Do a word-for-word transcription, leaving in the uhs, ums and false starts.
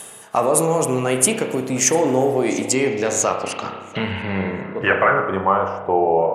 а возможно найти какую-то еще новую идею для запуска. Mm-hmm. Я правильно понимаю, что